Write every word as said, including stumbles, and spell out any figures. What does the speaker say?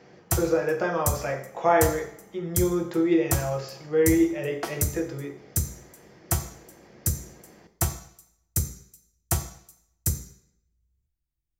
So it's like that time I was like quite new to it and I was very addic addicted to it.